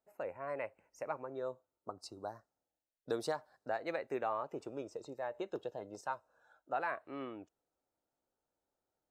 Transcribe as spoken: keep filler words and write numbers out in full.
phẩy hai này sẽ bằng bao nhiêu? Bằng trừ ba. Đúng chưa? Đấy, như vậy từ đó thì chúng mình sẽ suy ra tiếp tục cho thầy như sau. Đó là um,